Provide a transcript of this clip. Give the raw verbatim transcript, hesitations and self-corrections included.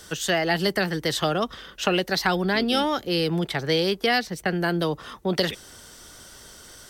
Pues, eh, las letras del Tesoro son letras a un año, eh, muchas de ellas están dando un tres